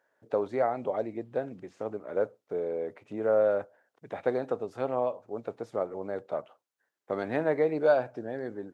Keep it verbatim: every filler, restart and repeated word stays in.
التوزيع عنده عالي جدًا، بيستخدم آلات آه، كتيرة بتحتاج إن أنت تظهرها وأنت بتسمع الأغنية بتاعته، فمن هنا جالي بقى اهتمامي بال